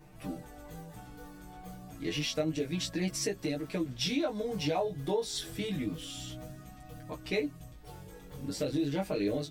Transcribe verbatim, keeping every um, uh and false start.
E a gente está no dia vinte e três de setembro, que é o Dia Mundial dos Filhos. Ok? Nos Estados Unidos, eu já falei, onze